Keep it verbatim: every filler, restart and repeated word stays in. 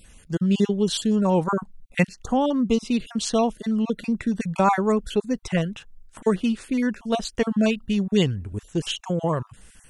The meal was soon over, and Tom busied himself in looking to the guy ropes of the tent, for he feared lest there might be wind with the storm.